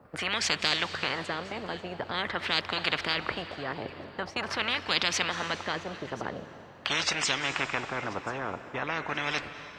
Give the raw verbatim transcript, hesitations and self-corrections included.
तंजीमों से ताल्लुक़ के इल्ज़ाम में मज़ीद आठ अफराद को गिरफ्तार भी किया है। तफसील सुनिए क्वेटा से मोहम्मद काजिम की ज़बानी। केच इंतजामिया के एहलकार ने बताया कि हलाक होने वाले